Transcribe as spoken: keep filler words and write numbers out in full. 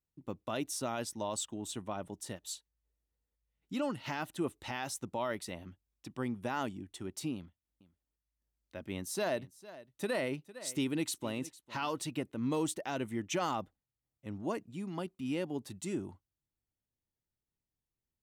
but bite-sized law school survival tips. You don't have to have passed the bar exam to bring value to a team. That being said, today, Stephen explains how to get the most out of your job and what you might be able to do